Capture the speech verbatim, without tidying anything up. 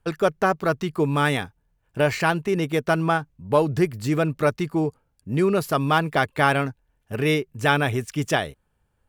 कलकत्ताप्रतिको माया र शान्तिनिकेतनमा बौद्धिक जीवनप्रतिको न्यून सम्मानका कारण रे जान हिच्किचाए।